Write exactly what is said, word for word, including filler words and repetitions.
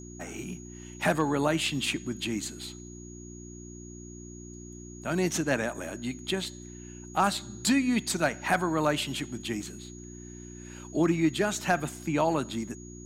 have a relationship with Jesus? Don't answer that out loud. You just ask, do you today have a relationship with Jesus? Or do you just have a theology that